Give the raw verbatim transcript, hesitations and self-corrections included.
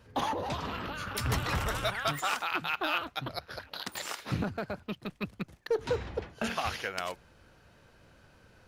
Fucking hell.